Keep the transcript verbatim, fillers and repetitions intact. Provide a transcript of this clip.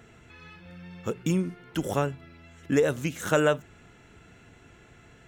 האם תוכל להביא חלב